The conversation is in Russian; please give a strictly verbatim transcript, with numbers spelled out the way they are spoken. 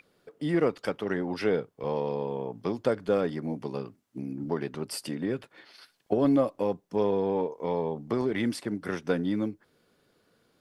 Ирод, который уже э, был тогда, ему было более двадцати лет, он э, по, э, был римским гражданином,